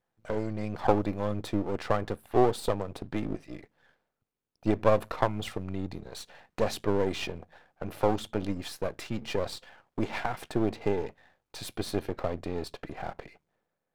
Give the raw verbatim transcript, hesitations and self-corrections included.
owning, holding on to, or trying to force someone to be with you. The above comes from neediness, desperation, and false beliefs that teach us we have to adhere to specific ideas to be happy.